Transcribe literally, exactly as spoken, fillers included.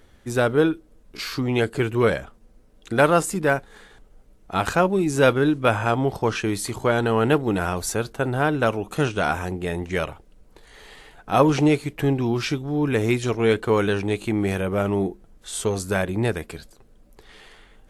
ئیزابل شوینەکردووەیە. لە ڕاستیدا ئاخا بۆ ئیزابل بە هەموو خۆشەویستی خۆیانەوە نەبوونە هاوسەر، تەنها لە ڕووکەشدا ئاهەنگیان گێڕە. ئەو ژنێکی توند و وشک بوو، لە هیچ ڕوویەکەوە لە ژنێکی میهرەبان و سۆزداری نەدەکرد.